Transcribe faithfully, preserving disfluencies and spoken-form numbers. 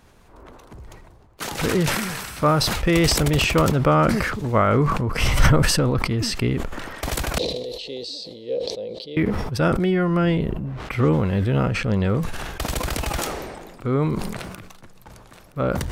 Pretty fast paced. I'm being shot in the back. Wow, okay, that was a lucky escape. Chase, yeah, thank you. Was that me or my drone? I do not actually know. Boom. But